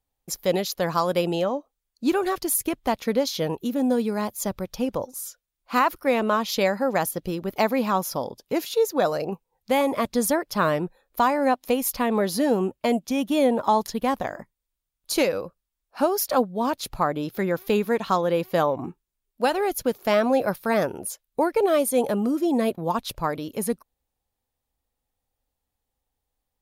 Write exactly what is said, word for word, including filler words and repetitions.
finish their holiday meal? You don't have to skip that tradition even though you're at separate tables. Have Grandma share her recipe with every household, if she's willing. Then at dessert time, fire up FaceTime or Zoom and dig in all together. Two, host a watch party for your favorite holiday film. Whether it's with family or friends, organizing a movie night watch party is a